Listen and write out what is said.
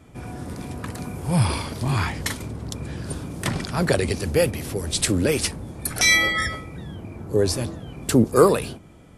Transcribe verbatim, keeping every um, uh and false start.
Oh, my. I've got to get to bed before it's too late. Or is that too early?